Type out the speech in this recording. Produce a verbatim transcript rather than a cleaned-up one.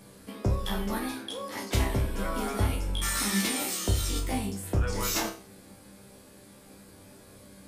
I want it, I got it. If you like my hair, gee thanks.